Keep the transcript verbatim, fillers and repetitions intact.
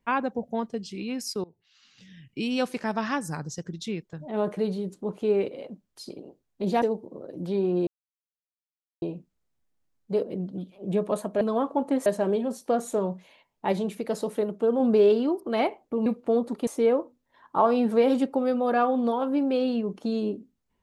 por conta disso, e eu ficava arrasada, você acredita? Eu acredito, porque ti- já deu de, de, de eu passar para não acontecer essa mesma situação. A gente fica sofrendo pelo meio, né? Pelo ponto que seu, ao invés de comemorar o nove e meio, que